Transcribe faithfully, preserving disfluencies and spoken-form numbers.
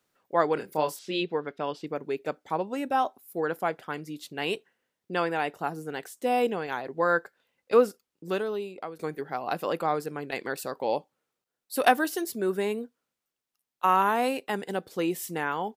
or I wouldn't fall asleep, or if I fell asleep, I'd wake up probably about four to five times each night, knowing that I had classes the next day, knowing I had work. It was literally, I was going through hell. I felt like I was in my nightmare circle. So ever since moving, I am in a place now